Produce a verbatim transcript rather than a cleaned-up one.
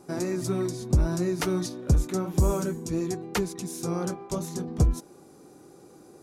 Наизусть, наизусть разговоры переписки, ссоры после поцелуя.